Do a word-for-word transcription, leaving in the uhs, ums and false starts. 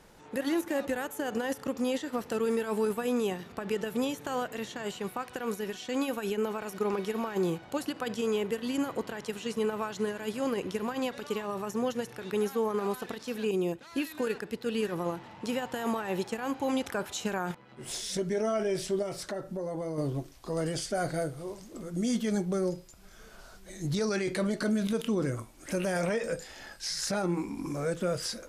Берлинская операция – одна из крупнейших во Второй мировой войне. Победа в ней стала решающим фактором в завершении военного разгрома Германии. После падения Берлина, утратив жизненно важные районы, Германия потеряла возможность к организованному сопротивлению и вскоре капитулировала. девятое мая ветеран помнит, как вчера. Собирались у нас, как было, было около Рейхстага, митинг был, делали комендатуру. Тогда сам этот